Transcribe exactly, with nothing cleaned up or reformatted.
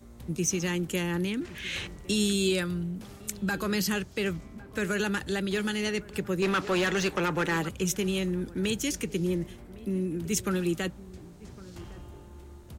vint-i-sis anys que anem, i va començar per, per veure la, la millor manera de que podíem apoyar-los i col·laborar. Ells tenien metges que tenien disponibilitat